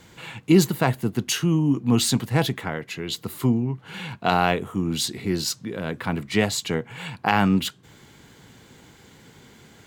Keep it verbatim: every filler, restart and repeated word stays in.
is the fact that the two most sympathetic characters, the fool, uh, who's his uh, kind of jester, and